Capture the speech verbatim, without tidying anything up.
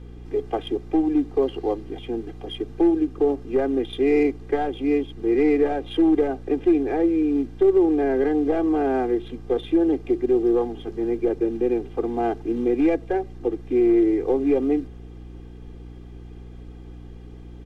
de espacios públicos o ampliación de espacios públicos, llámese calles, veredas, sura, en fin, hay toda una gran gama de situaciones que creo que vamos a tener que atender en forma inmediata, porque obviamente